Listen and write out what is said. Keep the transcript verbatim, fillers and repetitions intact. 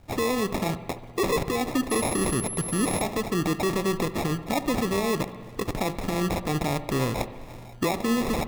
Theory test. This is the lesson for students. If you suffer from digital addiction, help is available. It's called time spent outdoors. Walking with a